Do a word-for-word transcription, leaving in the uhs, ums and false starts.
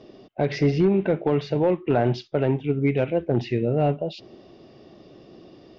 Exigim que qualsevol plans per a introduir la retenció de dades